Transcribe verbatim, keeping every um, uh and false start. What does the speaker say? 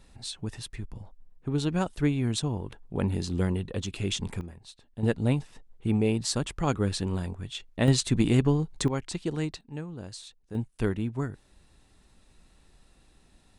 with his pupil. He was about three years old when his learned education commenced, and at length he made such progress in language as to be able to articulate no less than thirty words.